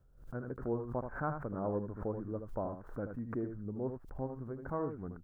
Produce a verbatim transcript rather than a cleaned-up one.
and it was about half an hour before he left Bath that you gave him the most positive encouragement.